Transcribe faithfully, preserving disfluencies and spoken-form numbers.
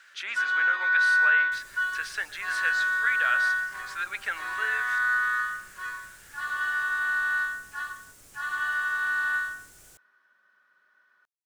Jesus, we're no longer slaves to sin. Jesus has freed us so that we can live